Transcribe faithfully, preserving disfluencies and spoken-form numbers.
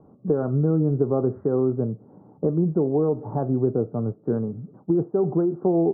There are millions of other shows, and it means the world to have you with us on this journey. We are so grateful